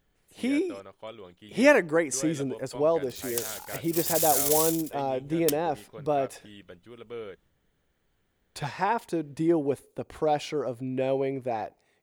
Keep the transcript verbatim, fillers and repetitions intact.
He he had a great season as well this year. He just had that one uh, D N F, but to have to deal with the pressure of knowing that